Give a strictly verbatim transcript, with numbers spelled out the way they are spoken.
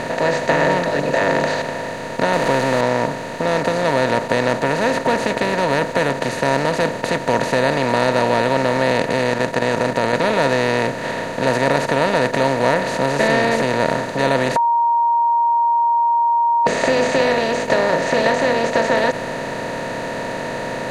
pues están buenísimos. No, pues no, no, entonces no vale la pena. Pero ¿sabes cuál sí he querido ver? Pero quizá, no sé si por ser animada o algo, no me he detenido tanto a verla. La de las guerras clon, la de Clone Wars. No sé si, si la, ya la viste. Sí, sí he visto, sí las he visto, solo